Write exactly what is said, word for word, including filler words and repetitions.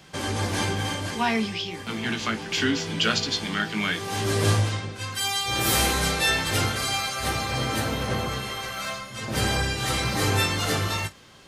Why are you here? I'm here to fight for truth and justice in the American way.